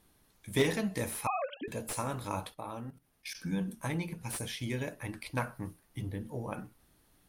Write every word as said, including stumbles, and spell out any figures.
Während der Fahrt mit der Zahnradbahn spüren einige Passagiere ein Knacken in den Ohren.